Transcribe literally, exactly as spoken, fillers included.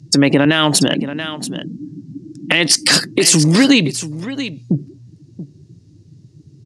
to make an announcement. Make an announcement. And it's it's really it's really